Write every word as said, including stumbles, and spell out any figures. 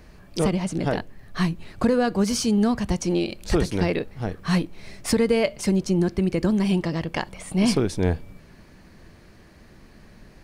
され始めた、はいはい、これはご自身の形に叩き替える、そ, はいはい、それで初日に乗ってみてどんな変化があるかですね。そうですね。